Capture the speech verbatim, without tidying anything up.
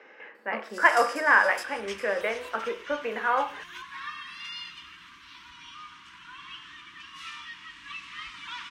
like okay. quite okay lah, like quite neutral. Then okay, so Bin Hao.